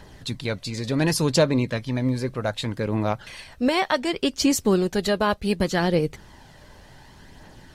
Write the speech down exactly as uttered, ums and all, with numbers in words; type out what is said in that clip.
चुकी अब चीजें जो मैंने सोचा भी नहीं था कि मैं म्यूजिक प्रोडक्शन करूंगा। मैं अगर एक चीज बोलूं तो जब आप ये बजा रहे थे